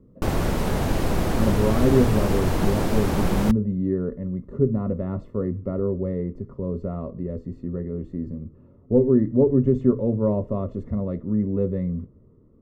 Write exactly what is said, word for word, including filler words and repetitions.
on a variety of levels, that was the game of the year, and we could not have asked for a better way to close out the S E C regular season. What were what were just your overall thoughts, just kind of like reliving